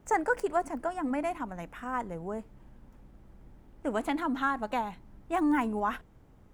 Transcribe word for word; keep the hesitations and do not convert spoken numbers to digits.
ฉันก็คิดว่าฉันก็ยังไม่ได้ทำอะไรพลาดเลยเว้ยหรือว่าฉันทำพลาดวะแกยังไงวะ